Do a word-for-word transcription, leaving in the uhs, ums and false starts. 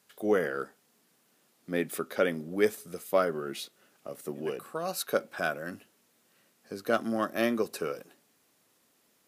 square made for cutting with the fibers of the wood. The crosscut pattern has got more angle to it.